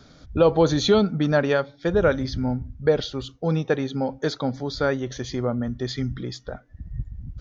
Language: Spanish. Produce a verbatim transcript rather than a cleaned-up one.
La oposición binaria federalismo versus unitarismo es confusa y excesivamente simplista.